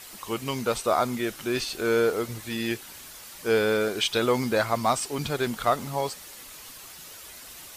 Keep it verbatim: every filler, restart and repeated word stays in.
Begründung, dass da angeblich äh, irgendwie äh, Stellungen der Hamas unter dem Krankenhaus